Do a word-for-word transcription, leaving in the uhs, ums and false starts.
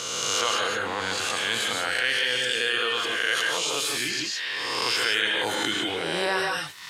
Dag, helemaal net van haar. Kijk je het idee dat het ook echt was, dat verdriet? Of spelen over cultuur? Ja.